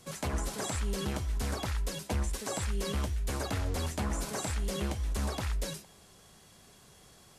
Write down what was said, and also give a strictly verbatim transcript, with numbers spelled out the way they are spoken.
ecstasy, ecstasy, ecstasy.